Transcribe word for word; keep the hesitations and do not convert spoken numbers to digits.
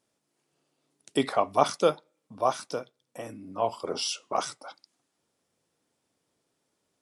Ik ha wachte, wachte en noch ris wachte.